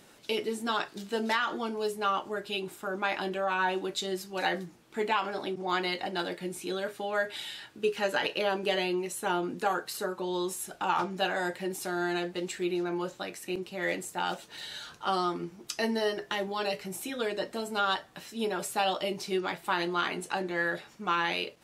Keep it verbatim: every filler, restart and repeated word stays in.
it is not, the matte one was not working for my under eye, which is what I predominantly wanted another concealer for, because I am getting some dark circles um, that are a concern. I've been treating them with like skincare and stuff. Um, and then I want a concealer that does not, you know, settle into my fine lines under my